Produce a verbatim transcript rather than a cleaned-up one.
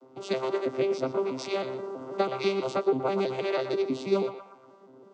Consejo de Defensa Provincial. Delegué los acompaña el general de división.